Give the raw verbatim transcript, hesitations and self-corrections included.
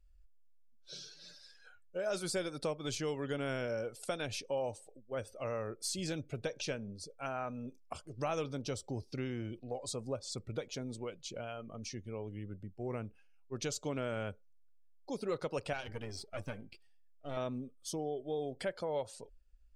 As we said at the top of the show, we're going to finish off with our season predictions. Um, rather than just go through lots of lists of predictions, which um, I'm sure you can all agree would be boring, we're just going to go through a couple of categories, I think. Um, so we'll kick off